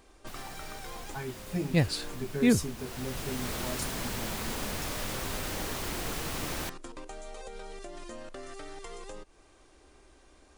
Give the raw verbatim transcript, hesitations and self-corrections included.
I think yes, the person you. that nothing was to